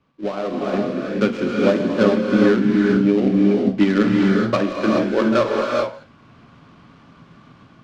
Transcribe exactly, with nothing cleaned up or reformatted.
Wildlife such as white-tailed deer, mule, deer, bison, or elk.